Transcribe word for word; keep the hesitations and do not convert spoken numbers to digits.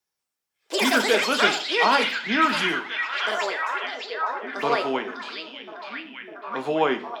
Peter says, listen, I hear you. But avoid it. Avoid.